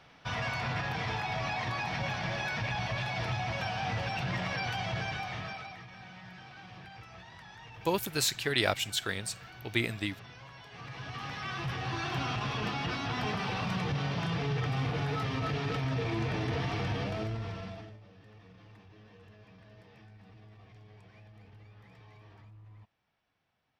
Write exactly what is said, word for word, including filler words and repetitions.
Both of the security option screens will be in the